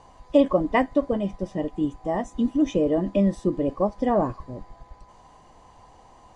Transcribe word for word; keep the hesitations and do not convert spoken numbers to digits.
El contacto con estos artistas influyeron en su precoz trabajo.